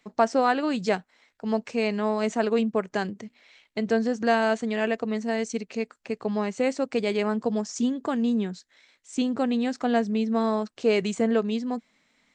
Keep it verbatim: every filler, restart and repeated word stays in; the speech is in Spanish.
pasó algo y ya, como que no es algo importante. Entonces la señora le comienza a decir que, que cómo es eso, que ya llevan como cinco niños, cinco niños con las mismas, que dicen lo mismo,